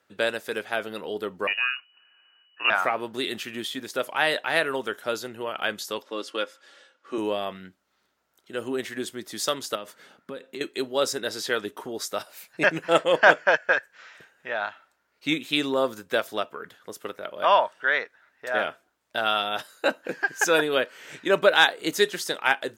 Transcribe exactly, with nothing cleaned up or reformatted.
benefit of having an older brother. Yeah. Probably introduce you to stuff. I, I had an older cousin who I, I'm still close with, who um, you know, who introduced me to some stuff, but it, it wasn't necessarily cool stuff. You know. Yeah. He he loved Def Leppard. Let's put it that way. Oh, great. Yeah. Yeah. Uh, so anyway, you know, but I, it's interesting. I